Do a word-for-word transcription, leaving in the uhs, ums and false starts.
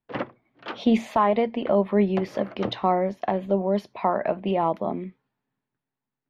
He cited the overuse of guitars as the worst part of the album.